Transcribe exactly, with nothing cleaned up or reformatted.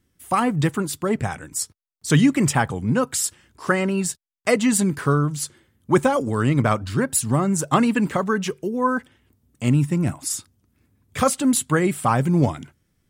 five different spray patterns, so you can tackle nooks, crannies, edges, and curves without worrying about drips, runs, uneven coverage, or anything else. Custom Spray five in one.